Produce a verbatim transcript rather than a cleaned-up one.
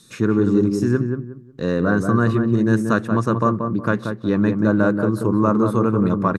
Aşırı beceriksizim. Ee, ben sana şimdi yine saçma sapan birkaç yemekle alakalı sorular da sorarım yapar.